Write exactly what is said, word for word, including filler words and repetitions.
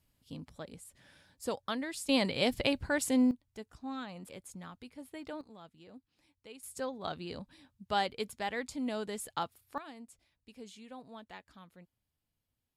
taking place. So understand, if a person declines, it's not because they don't love you. They still love you, but it's better to know this up front because you don't want that confrontation.